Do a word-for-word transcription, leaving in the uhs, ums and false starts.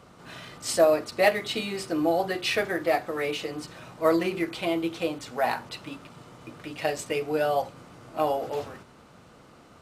So it's better to use the molded sugar decorations or leave your candy canes wrapped be, because they will, oh, over